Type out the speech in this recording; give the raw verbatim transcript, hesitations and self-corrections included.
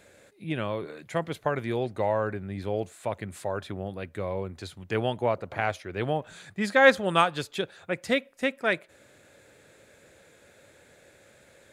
you know, Trump is part of the old guard and these old fucking farts who won't let go and just they won't go out the pasture. They won't. These guys will not just like take take like.